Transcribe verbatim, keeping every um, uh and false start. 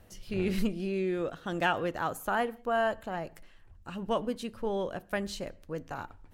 who you hung out with outside of work? Like, what would you call a friendship with that?